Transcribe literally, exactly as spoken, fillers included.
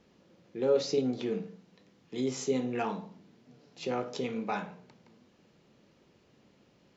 Loh Sin Yun, Lee Hsien Loong Cheo Kim Ban